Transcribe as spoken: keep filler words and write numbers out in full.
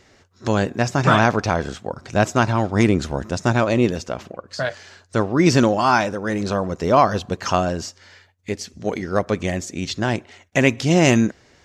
But that's not how right. advertisers work. That's not how ratings work. That's not how any of this stuff works. Right. The reason why the ratings are what they are is because it's what you're up against each night. And again,